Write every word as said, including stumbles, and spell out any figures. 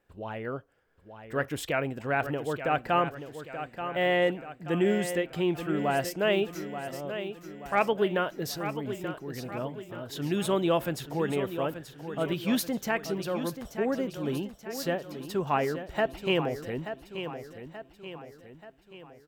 Wire. Director of Scouting at the Draft Network dot com. And the news that came through last night, uh, probably not necessarily where you think we're going to go. Uh, some news on the offensive coordinator front. Uh, the Houston Texans are reportedly set to hire Pep Hamilton